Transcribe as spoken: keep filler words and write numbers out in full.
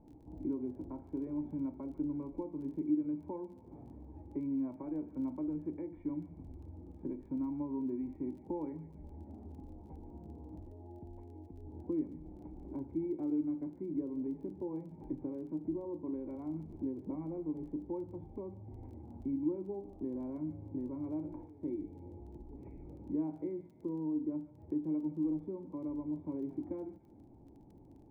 Y lo que accedemos en la parte número cuatro, dice Ethernet four, en la parte, en la parte donde dice Action, seleccionamos donde dice P O E. Muy bien, aquí abre una casilla donde dice P O E, estará desactivado, pero le, darán, le van a dar donde dice P O E Pastor y luego le, darán, le van a dar a Save. Ya esto ya hecha la configuración, ahora vamos a verificar